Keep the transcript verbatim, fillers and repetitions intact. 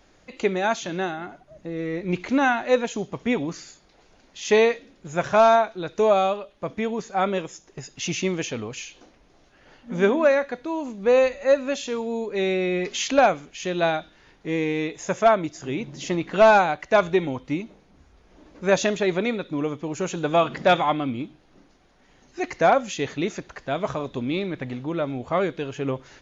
כמאה שנה נקנה איזשהו פפירוס שזכה לתואר פפירוס אמרסט שישים ושלוש, והוא היה כתוב באיזשהו שלב של השפה המצרית שנקרא כתב דמוטי, זה השם שהיוונים נתנו לו, ופירושו של דבר כתב עממי. זה כתב שהחליף את כתב החרטומים, את הגלגול המאוחר יותר שלו,